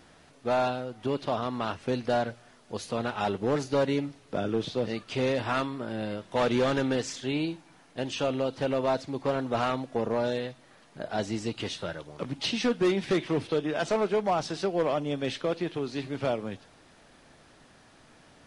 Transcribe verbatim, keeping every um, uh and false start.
و دو تا هم محفل در استان البرز داریم. بله استاد. که هم قاریان مصری انشالله تلاوت میکنن و هم قراء عزیز کشورمون. چی شد به این فکر افتادید؟ اصلا راجع به مؤسسه قرآنی مشکات یه توضیح میفرمایید.